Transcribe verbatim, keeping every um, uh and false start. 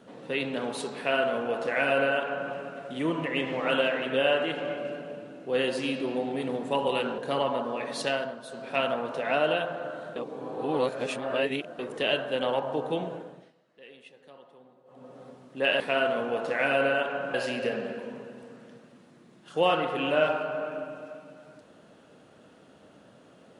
فإنه سبحانه وتعالى ينعم على عباده ويزيدهم منه فضلا كرما وإحسانا سبحانه وتعالى. إذ تأذن ربكم لئن شكرتم لسبحانه وتعالى أزيدنكم. إخواني في الله،